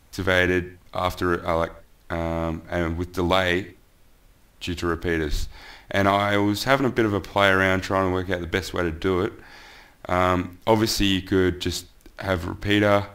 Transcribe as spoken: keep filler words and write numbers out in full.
activated after uh, like um, and with delay due to repeaters. And I was having a bit of a play around trying to work out the best way to do it. Um, obviously you could just have a repeater